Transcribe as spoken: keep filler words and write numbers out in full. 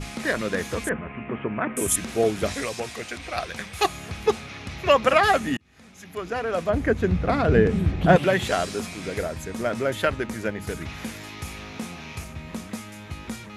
E hanno detto, ok, ma tutto sommato si può usare la banca centrale. Ma bravi! Si può usare la banca centrale. Eh, Blanchard, scusa, grazie. Blanchard e Pisani Ferry.